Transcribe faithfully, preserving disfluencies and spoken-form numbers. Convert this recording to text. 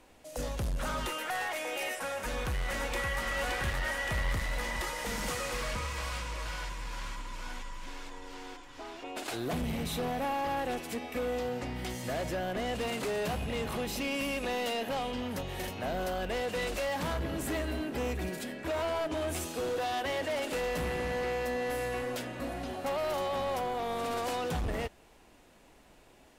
लम्हे शरारत के न जाने देंगे अपनी खुशी में गम, न आने देंगे हम जिंदगी को मुस्कुराने देंगे। हो लम्हे